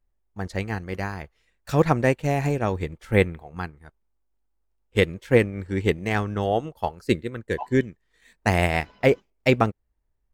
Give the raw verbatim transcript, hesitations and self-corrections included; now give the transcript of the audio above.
มันใช้งานไม่ได้เขาทำได้แค่ให้เราเห็นเทรนด์ของมันครับเห็นเทรนด์คือเห็นแนวโน้มของสิ่งที่มันเกิดขึ้นแต่ไอ้ไอ้บาง